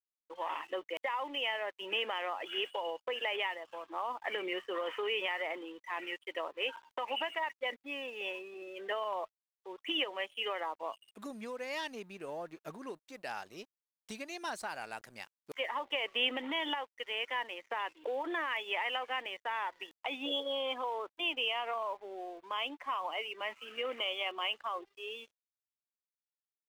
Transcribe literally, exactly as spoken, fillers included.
ဟိုလုပ်တယ်ကျောင်းတွေကတော့ဒီနေ့မှာတော့အရေးပေါ်ပိတ်လိုက်ရတယ်ပေါ့နော်အဲ့လိုမျိုးဆိုတော့စိုးရင်ရတဲ့အနေအထားမျိုးဖြစ်တော့လေဆိုဟိုဘက်ကပြန်ပြည့်ရင်တော့ဟိုထိရုံပဲရှိတော့တာပေါ့အခုမျိုးတွေကနေပြီးတော့အခုလိုပြစ်တာလေဒီကနေ့မှစတာလားခင်ဗျဟုတ်ကဲ့ဒီမနေ့လောက်ကတည်းကနေစပြီး၉နာရီအဲ့လောက်ကနေစပြီးအရင်ဟိုနေ့တွေကတော့ဟိုမိုင်းခေါင်အဲ့ဒီမန်စီမျိုးနယ်ရဲ့မိုင်းခေါင်ကြီး